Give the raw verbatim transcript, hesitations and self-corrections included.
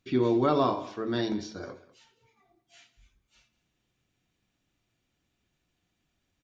If you are well off, remain so.